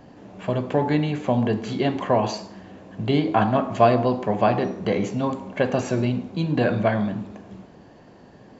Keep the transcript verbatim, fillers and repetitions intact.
For the progeny from the G M cross, they are not viable provided there is no tetracycline in the environment.